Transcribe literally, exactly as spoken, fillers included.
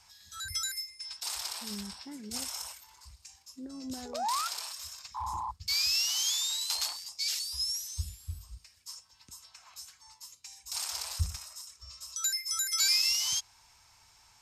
Makanya normal.